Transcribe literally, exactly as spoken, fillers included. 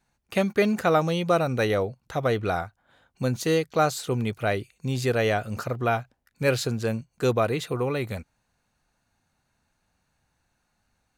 खेम्पेन खालामै बारान्दायाव थाबायब्ला मोनसे क्लास रुमनिफ्राय निजिराया ओंखारब्ला नेर्सोनजों गोबारै सौदावलायगोन।